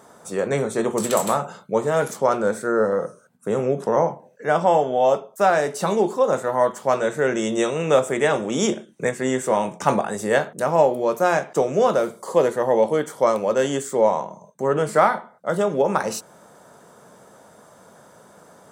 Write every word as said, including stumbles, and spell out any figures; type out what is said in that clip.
接那个鞋就会比较慢。我现在穿的是飞鹰五 Pro， 然后我在强度课的时候穿的是李宁的飞电五 E， 那是一双碳板鞋。然后我在周末的课的时候，我会穿我的一双波士顿十二，而且我买